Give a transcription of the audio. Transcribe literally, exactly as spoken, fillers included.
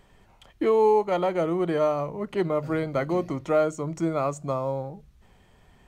Yo, Kalagarudia. Okay, my friend, I go to try something else now.